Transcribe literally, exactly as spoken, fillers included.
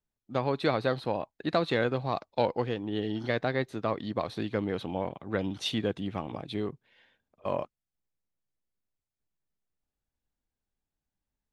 然后就好像说，一到节日的话，哦，OK，你也应该大概知道怡保是一个没有什么人气的地方嘛，就呃